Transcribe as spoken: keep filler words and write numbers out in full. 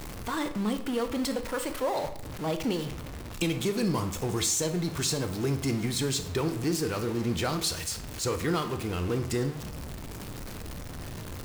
but might be open to the perfect role, like me. In a given month, over seventy percent of LinkedIn users don't visit other leading job sites. So if you're not looking on LinkedIn,